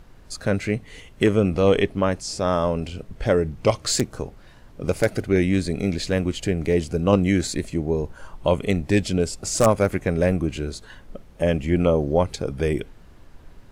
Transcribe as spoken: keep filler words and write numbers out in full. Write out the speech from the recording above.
this country, even though it might sound paradoxical. The fact that we're using English language to engage the non-use, if you will, of indigenous South African languages, and you know what they